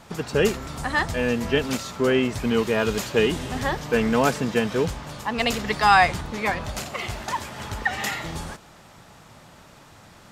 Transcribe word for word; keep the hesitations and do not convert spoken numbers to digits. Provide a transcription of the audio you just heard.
the teat uh-huh. and gently squeeze the milk out of the teat, uh-huh. being nice and gentle. I'm going to give it a go. Here we go.